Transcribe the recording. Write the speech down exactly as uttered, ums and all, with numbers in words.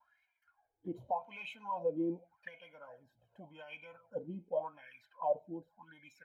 Its population was again categorized to be either repolonized or forcefully